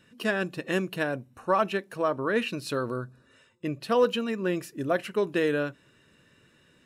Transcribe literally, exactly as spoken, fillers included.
C A D to M C A D project collaboration server intelligently links electrical data